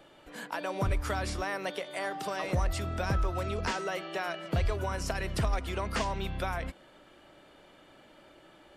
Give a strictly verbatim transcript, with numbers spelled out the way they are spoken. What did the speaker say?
I don't wanna crash land like an airplane. I want you back, but when you act like that, like a one-sided talk, you don't call me back.